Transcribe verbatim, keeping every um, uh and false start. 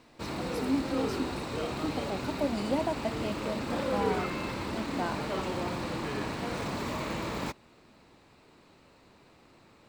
そんな気がします。なんかこう過去に嫌だった経験とか、なんか